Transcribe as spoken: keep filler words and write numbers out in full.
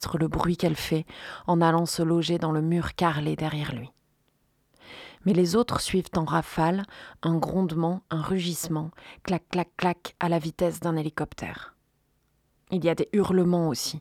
le bruit qu'elle fait en allant se loger dans le mur carrelé derrière lui. Mais les autres suivent en rafale, un grondement, un rugissement, clac, clac, clac, à la vitesse d'un hélicoptère. Il y a des hurlements aussi,